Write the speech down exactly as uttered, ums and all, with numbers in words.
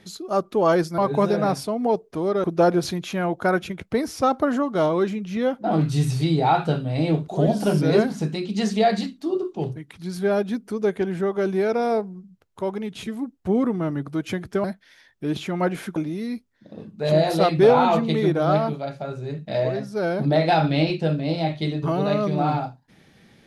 atuais, né? Uma Pois é. coordenação motora, dificuldade assim, tinha, o cara tinha que pensar pra jogar. Hoje em dia, Não, e desviar também, o contra pois mesmo, é, você tem que desviar de tudo, pô. tem que desviar de tudo. Aquele jogo ali era cognitivo puro, meu amigo. Tu tinha que ter um... Eles tinham uma dificuldade ali, tinha que É, saber lembrar onde o que que o boneco mirar. vai fazer. É. Pois O é. Mega Man também, aquele do bonequinho Mano, lá.